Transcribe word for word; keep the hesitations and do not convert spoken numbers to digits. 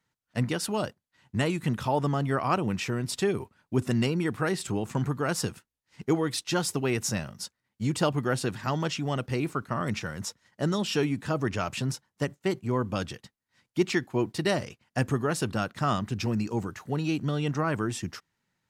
And guess what? Now you can call them on your auto insurance too with the Name Your Price tool from Progressive. It works just the way it sounds. You tell Progressive how much you want to pay for car insurance, and they'll show you coverage options that fit your budget. Get your quote today at Progressive dot com to join the over twenty-eight million drivers who... Tr-